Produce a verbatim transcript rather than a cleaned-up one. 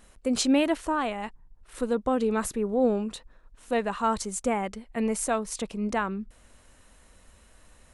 Then she made a fire, for the body must be warmed, though the heart is dead, and the soul stricken dumb.